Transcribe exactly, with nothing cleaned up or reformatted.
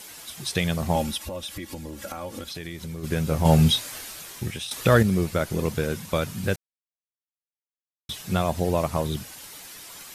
staying in their homes, plus people moved out of cities and moved into homes. We're just starting to move back a little bit, but that's not a whole lot of houses